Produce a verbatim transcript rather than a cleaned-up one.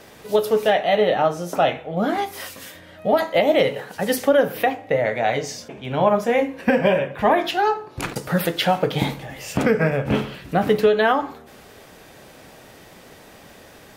What's with that edit? I was just like, what? What edit? I just put an effect there, guys. You know what I'm saying? Cry chop? It's a perfect chop again, guys. Nothing to it now.